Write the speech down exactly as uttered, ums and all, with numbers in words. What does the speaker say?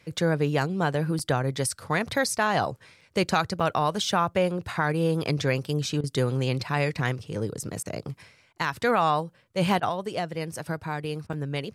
Picture of a young mother whose daughter just cramped her style. They talked about all the shopping, partying, and drinking she was doing the entire time Kaylee was missing. After all, they had all the evidence of her partying from the many